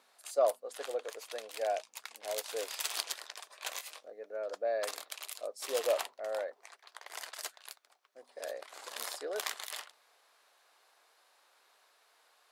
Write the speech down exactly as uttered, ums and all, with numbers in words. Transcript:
So, let's take a look at what this thing's got and how this is. I'll get it out of the bag. Oh, it's sealed up. Alright. Okay. Unseal it.